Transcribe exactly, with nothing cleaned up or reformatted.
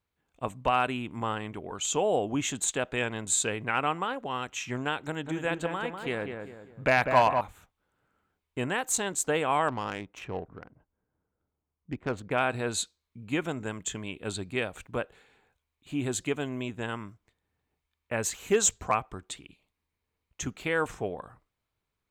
of body, mind, or soul, we should step in and say, not on my watch. You're not going to do that to my kid. Back off. In that sense, they are my children because God has given them to me as a gift, but He has given me them as His property to care for